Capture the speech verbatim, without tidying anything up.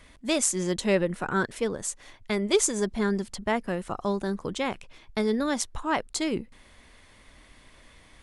This is a turban for Aunt Phyllis, and this is a pound of tobacco for old Uncle Jack, and a nice pipe too.